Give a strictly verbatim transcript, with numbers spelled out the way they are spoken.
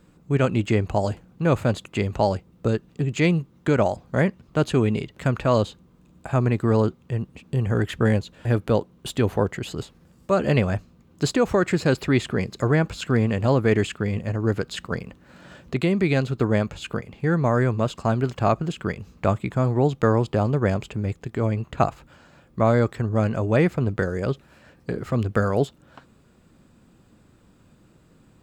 We don't need Jane Pauley. No offense to Jane Pauley, but Jane Goodall, right? That's who we need. Come tell us how many guerrillas, in, in her experience, have built steel fortresses. But anyway, the steel fortress has three screens, a ramp screen, an elevator screen, and a rivet screen. The game begins with the ramp screen. Here, Mario must climb to the top of the screen. Donkey Kong rolls barrels down the ramps to make the going tough. Mario can run away from the barriers, uh, from the barrels.